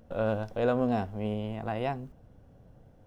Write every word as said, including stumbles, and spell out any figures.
เออเอ้ยแล้วมึงอ่ะมีอะไรยัง